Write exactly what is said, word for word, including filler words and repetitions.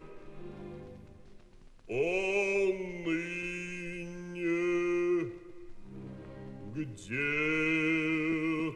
Он ныне где